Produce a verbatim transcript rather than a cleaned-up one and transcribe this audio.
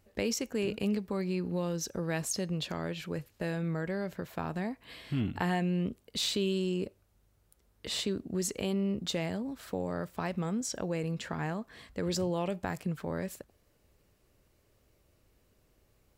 Basically, Ingeborgi was arrested and charged with the murder of her father. Hmm. Um, she she was in jail for five months awaiting trial. There was a lot of back and forth.